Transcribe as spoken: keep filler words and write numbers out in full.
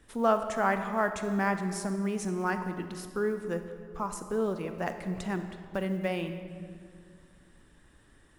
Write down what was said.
Fluff tried hard to imagine some reason likely to disprove the possibility of that contempt, but in vain.